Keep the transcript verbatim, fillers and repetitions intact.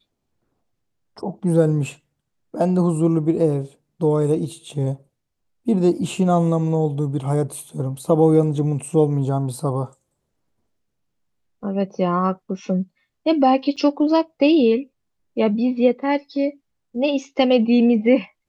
Çok güzelmiş. Ben de huzurlu bir ev, doğayla iç içe. Bir de işin anlamlı olduğu bir hayat istiyorum. Sabah uyanınca mutsuz olmayacağım bir sabah. Evet ya haklısın. Ya belki çok uzak değil. Ya biz yeter ki ne istemediğimizi